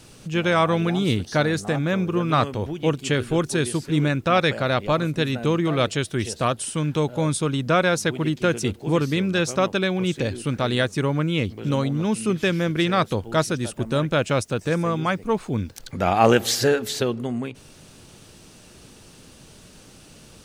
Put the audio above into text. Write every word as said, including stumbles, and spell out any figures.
a României, care este membru NATO. Orice forțe suplimentare care apar în teritoriul acestui stat sunt o consolidare a securității. Vorbim de Statele Unite, sunt aliații României. Noi nu suntem membri NATO, ca să discutăm pe această temă mai profund. Da, ale все одно ми